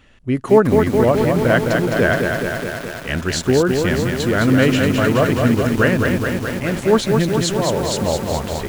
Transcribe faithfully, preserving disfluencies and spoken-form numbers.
We accordingly brought him back to the deck and restored him to animation by rubbing him with brandy and forcing him to swallow a small quantity.